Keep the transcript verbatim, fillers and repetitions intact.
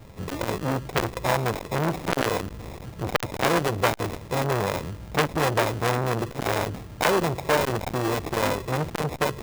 thinking about going into college, I would encourage you if you're an internship